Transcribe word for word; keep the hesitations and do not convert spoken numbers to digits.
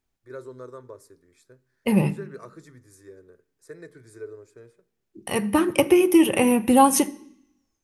Biraz onlardan bahsediyor işte. Evet. Güzel bir akıcı bir dizi yani. Sen ne tür dizilerden hoşlanıyorsun? E, Ben epeydir e, birazcık